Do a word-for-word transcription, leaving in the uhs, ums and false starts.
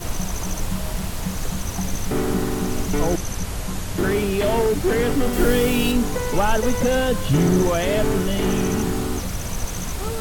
Oh, tree, oh Christmas tree, why'd we cut you at the knee?